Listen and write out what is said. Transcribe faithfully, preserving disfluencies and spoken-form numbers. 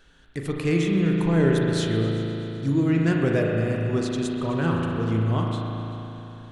If occasion requires, monsieur, you will remember that man who has just gone out, will you not?